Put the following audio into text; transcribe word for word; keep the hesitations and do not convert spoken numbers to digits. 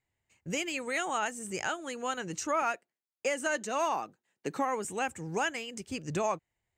Then he realizes the only one in the truck is a dog. The car was left running to keep the dog